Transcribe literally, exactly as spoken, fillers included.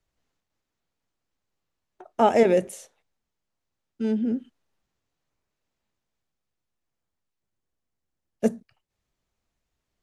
Aa, evet. Hı hı. E,